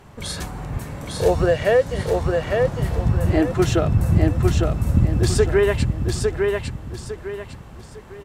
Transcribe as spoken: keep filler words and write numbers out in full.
Over the head, over the head, over the head. And push up, and push up. And this push is a great exercise. This is a great exercise. This is a great exercise. This is a great